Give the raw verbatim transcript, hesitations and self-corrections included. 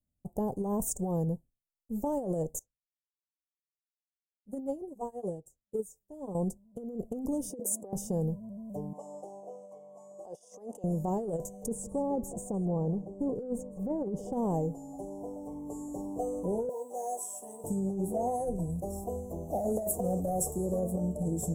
That last one, violet. The name violet is found in an English expression. A shrinking violet describes someone who is very shy. Oh, my shrinking violet, I left my basket of impatience.